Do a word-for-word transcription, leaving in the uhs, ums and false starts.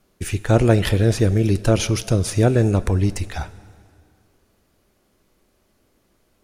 justificar la injerencia militar sustancial en la política.